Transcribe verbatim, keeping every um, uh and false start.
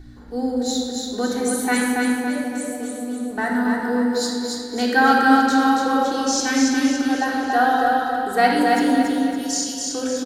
گوش بت سنگ بناگوش نگاهی چاچوکی شنگی کلهدار زری زری پیشی سرخی